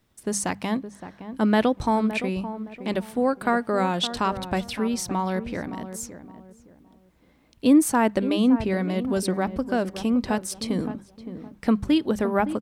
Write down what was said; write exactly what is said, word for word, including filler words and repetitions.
The second, a metal palm tree, and a four-car garage topped by three smaller pyramids. Inside the main pyramid was a replica of King Tut's tomb, complete with a replica